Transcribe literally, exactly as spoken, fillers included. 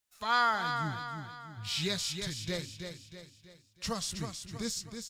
fire you just today. Trust me, this this